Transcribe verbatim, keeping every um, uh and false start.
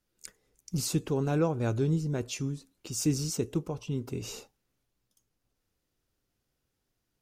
Il se tourne alors vers Denise Matthews qui saisit cette opportunité.